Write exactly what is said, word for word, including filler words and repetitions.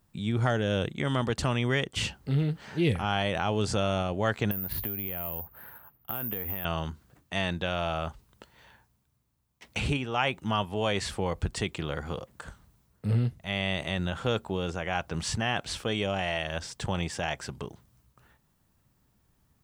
you heard of, you remember Tony Rich? Mm-hmm. Yeah. I I was uh, working in the studio under him, and uh, he liked my voice for a particular hook. Mm-hmm. And and the hook was, I got them snaps for your ass, twenty sacks of boo.